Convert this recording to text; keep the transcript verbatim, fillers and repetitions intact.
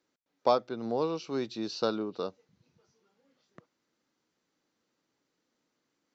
папин можешь выйти из салюта